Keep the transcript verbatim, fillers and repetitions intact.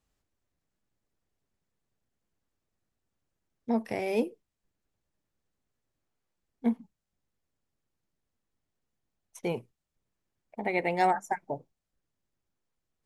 Ok. Ujú. Sí, para que tenga más sabor.